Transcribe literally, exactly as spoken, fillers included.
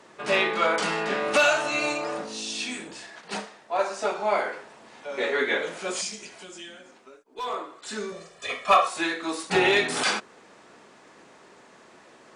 Paper and fuzzy. Shoot. Why is it so hard? Uh, okay, here we go. Fuzzy, fuzzy eyes. One, two, three popsicle sticks.